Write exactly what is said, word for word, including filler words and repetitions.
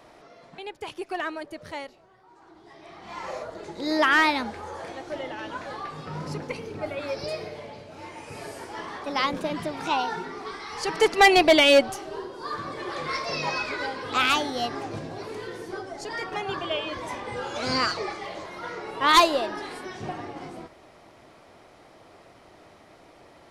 مين بتحكي كل عام وانت بخير؟ العالم. لكل العالم. شو بتحكي بالعيد؟ كل عام وانتم بخير. شو بتتمني بالعيد؟ أعيد. شو بتتمني بالعيد؟ أعيد.